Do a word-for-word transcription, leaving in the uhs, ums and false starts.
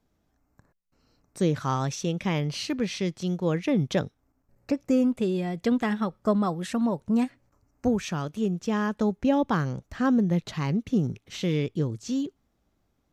最好先看是不是经过认证。Trước tiên thì chúng ta học câu mẫu số một nhé. 不少店家都标榜他们的产品是有机。